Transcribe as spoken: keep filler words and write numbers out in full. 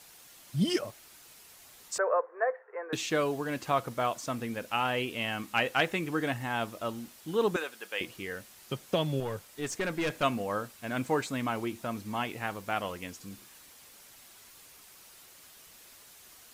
Yeah. So up next in the show, we're going to talk about something that I am... I, I think we're going to have a little bit of a debate here. The thumb war. It's going to be a thumb war, and unfortunately my weak thumbs might have a battle against them.